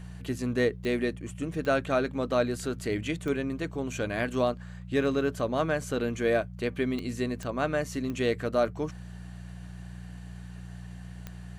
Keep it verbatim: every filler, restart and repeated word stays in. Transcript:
Merkezinde Devlet Üstün Fedakarlık Madalyası tevcih töreninde konuşan Erdoğan, yaraları tamamen sarıncaya, depremin izlerini tamamen silinceye kadar koş